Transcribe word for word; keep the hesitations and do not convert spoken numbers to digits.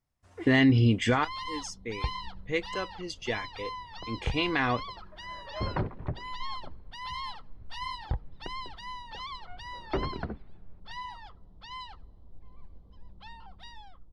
Then he dropped his spade, picked up his jacket, and came out.